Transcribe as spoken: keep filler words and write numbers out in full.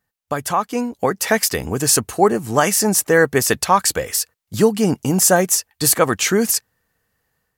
By talking or texting with a supportive licensed therapist at Talkspace, you'll gain insights, discover truths,